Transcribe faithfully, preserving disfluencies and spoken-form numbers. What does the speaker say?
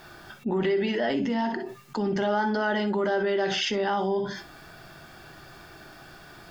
Gure bidaideak kontrabandoaren gorabeherak xehago